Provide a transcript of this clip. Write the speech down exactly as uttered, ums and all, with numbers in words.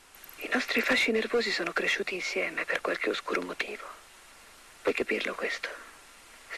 I nostri fasci nervosi sono cresciuti insieme per qualche oscuro motivo. Puoi capirlo questo?